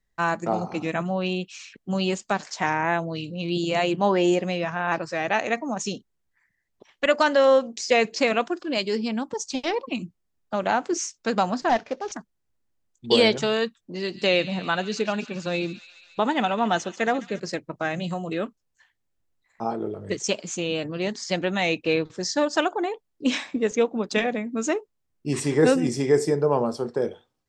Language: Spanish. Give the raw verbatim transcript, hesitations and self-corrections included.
como que yo Ah, era muy, muy esparchada, muy mi vida, ir moverme, viajar, o sea, era, era como así. Pero cuando se, se dio la oportunidad, yo dije, no, pues chévere, ahora pues, pues vamos a ver qué pasa. Y de hecho, bueno, de, de mis hermanas, yo soy la única que soy, vamos a llamarlo mamá soltera, porque pues el papá de mi hijo murió. ah, lo Pues, lamento. Sí, sí, él murió, entonces siempre me dediqué pues, solo, solo con él. Y, ha sido como chévere, no sé. Y sigues, y no, sigues siendo mamá soltera.